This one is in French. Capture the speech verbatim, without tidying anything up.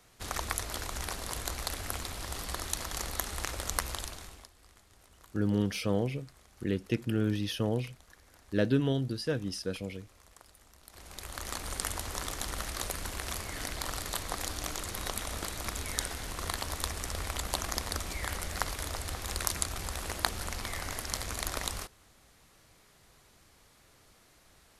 Le monde change, les technologies changent, la demande de services va changer.